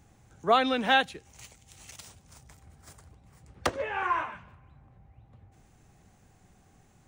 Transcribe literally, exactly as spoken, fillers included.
Rhineland hatchet.